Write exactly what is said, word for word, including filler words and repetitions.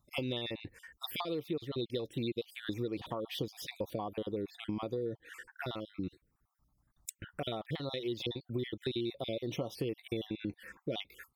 And then the father feels really guilty that he was really harsh as a single father. There's no mother. Um, uh, Pamela Agent weirdly uh, interested in like